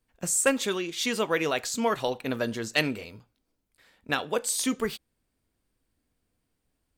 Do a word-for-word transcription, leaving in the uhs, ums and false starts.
Essentially, she's already like Smart Hulk in Avengers Endgame. Now, what superhero